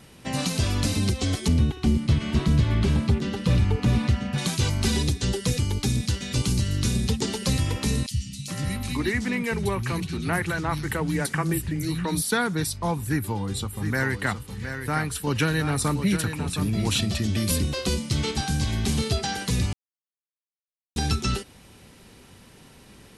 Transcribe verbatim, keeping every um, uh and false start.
Good evening and welcome to Nightline Africa. We are coming to you from service of the Voice of America. Voice of America. Thanks for joining Thanks us. I'm Peter Cotton in Washington, D C